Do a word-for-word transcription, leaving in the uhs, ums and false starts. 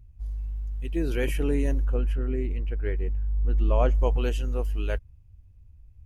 It is racially and culturally integrated, with large populations of Latino.